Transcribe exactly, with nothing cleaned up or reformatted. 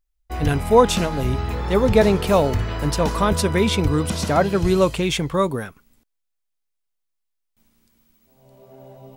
And unfortunately, they were getting killed until conservation groups started a relocation program.